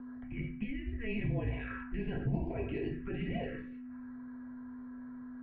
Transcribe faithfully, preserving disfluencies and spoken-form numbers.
It is an eight and one half. Doesn't look like it, but it is.